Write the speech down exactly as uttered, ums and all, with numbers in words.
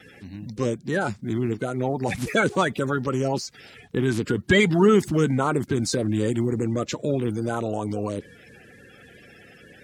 Mm-hmm. But yeah, he would have gotten old like that, like everybody else. It is a trip. Babe Ruth would not have been seventy-eight. He would have been much older than that along the way.